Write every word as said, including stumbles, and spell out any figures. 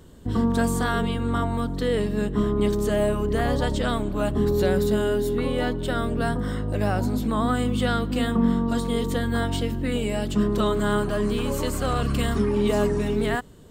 Czasami mam motywy, nie chcę uderzać ciągle. Chcę się rozwijać ciągle, razem z moim ziomkiem. Choć nie chce nam się wbijać, to nadal nic jest orkiem. Jakbym miał